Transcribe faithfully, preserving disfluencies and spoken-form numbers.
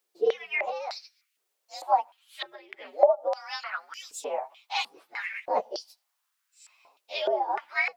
Even your head. It's like somebody who can walk going around in a wheelchair. That's not right. Anyway, I'm glad